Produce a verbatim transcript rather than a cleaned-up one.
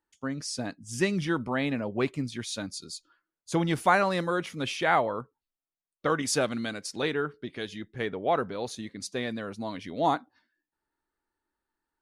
spring scent zings your brain and awakens your senses. So when you finally emerge from the shower thirty-seven minutes later, because you pay the water bill so you can stay in there as long as you want,